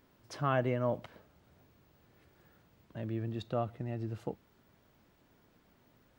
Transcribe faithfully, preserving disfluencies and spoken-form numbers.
tidying up, maybe even just darkening the edge of the foot.